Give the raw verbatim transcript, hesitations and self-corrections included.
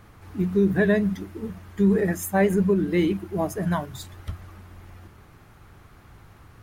Equivalent to a sizable lake was announced.